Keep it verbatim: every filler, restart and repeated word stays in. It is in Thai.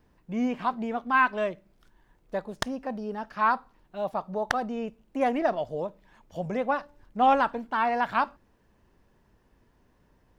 ดีครับดีมากๆเลยจากุซซี่ก็ดีนะครับเออฝักบัวก็ดีเตียงนี่แบบโอ้โหผมเรียกว่านอนหลับเป็นตายเลยล่ะครับ